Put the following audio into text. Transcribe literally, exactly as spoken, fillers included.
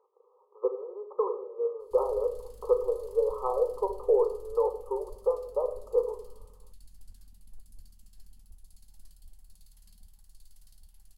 The Mediterranean diet contains a high proportion of fruits and vegetables.